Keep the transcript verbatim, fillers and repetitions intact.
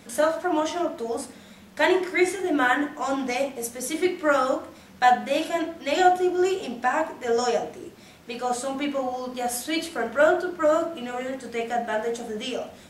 Self-promotional tools can increase the demand on the specific product, but they can negatively impact the loyalty, because some people will just switch from product to product in order to take advantage of the deal.